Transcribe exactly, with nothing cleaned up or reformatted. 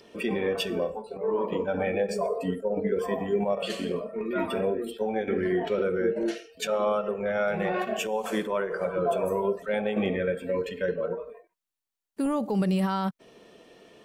ဖြစ်နေတဲ့အချိန်မှာကျွန်တော်တို့ဒီနာမည်နဲ့ဒီပုံပြီးတော့ C D O မှာဖြစ်ပြီးတော့ဒီကျွန်တော်တို့သုံးတဲ့လူတွေအတွက်လည်းပဲခြားလုပ်ငန်းနဲ့ကြောထွေးသွားတဲ့အခါကျတော့ကျွန်တော်တို့ branding အနေနဲ့လည်းကျွန်တော်တို့ထိခိုက်ပါတယ်သူတို့ company ဟာ